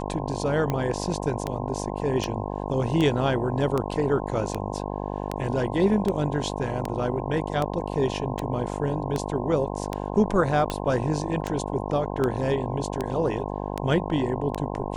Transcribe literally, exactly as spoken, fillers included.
to desire my assistance on this occasion, though he and I were never cater cousins, and I gave him to understand that I would make application to my friend Mister Wilkes, who perhaps by his interest with Doctor Hay and Mister Elliot might be able to procure